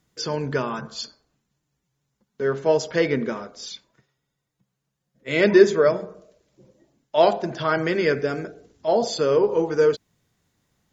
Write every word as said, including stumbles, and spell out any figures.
its own gods. They are false pagan gods. And Israel, oftentimes many of them also over those